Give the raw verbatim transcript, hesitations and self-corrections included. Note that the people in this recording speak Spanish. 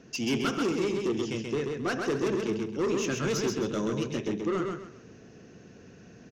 Si Mati es inteligente, va a entender que hoy ya no es el protagonista que el pro